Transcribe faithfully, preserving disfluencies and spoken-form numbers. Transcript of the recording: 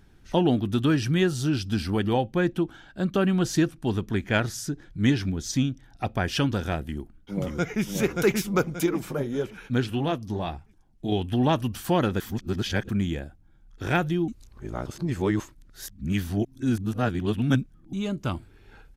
Ao longo de dois meses, de joelho ao peito, António Macedo pôde aplicar-se, mesmo assim, à paixão da rádio. Tem que se manter o freguês. Mas do lado de lá, ou do lado de fora da sintonia, rádio... E então...